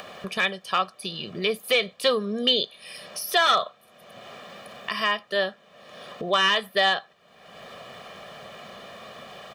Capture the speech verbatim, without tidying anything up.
I'm trying to talk to you. Listen to me. So, I have to wise up.